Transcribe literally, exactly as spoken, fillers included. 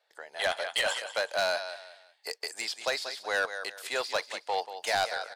right now. Yeah, but, yeah, yeah. but uh, it, it, these places where it feels like people gather